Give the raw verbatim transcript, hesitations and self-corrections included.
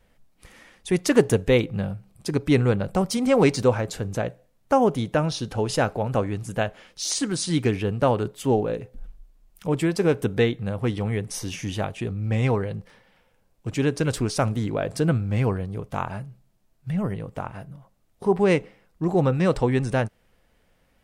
所以这个 debate 呢，这个辩论呢，到今天为止都还存在，到底当时投下广岛原子弹是不是一个人道的作为？我觉得这个 debate 呢会永远持续下去，没有人，我觉得真的除了上帝以外，真的没有人有答案，没有人有答案哦。会不会如果我们没有投原子弹，